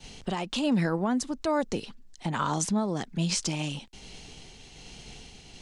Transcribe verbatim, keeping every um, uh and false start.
But I came here once with Dorothy, and Ozma let me stay.